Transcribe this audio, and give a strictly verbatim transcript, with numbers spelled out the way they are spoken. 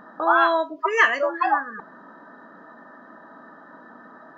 โอ้กูแค่อยากได้ตรงหาง